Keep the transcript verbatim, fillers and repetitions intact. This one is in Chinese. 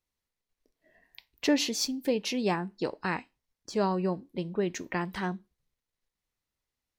这是心肺之阳有碍，就要用苓桂煮肝汤。